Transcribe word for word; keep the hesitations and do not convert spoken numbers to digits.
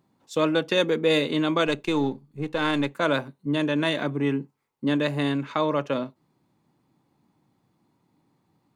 soldateɓe ɓe ina mbaɗa kewu hitande kala ñande nayi avril ñande hen hawrata